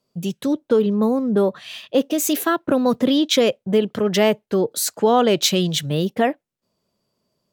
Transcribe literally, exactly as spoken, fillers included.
di tutto il mondo e che si fa promotrice del progetto Scuole Changemaker?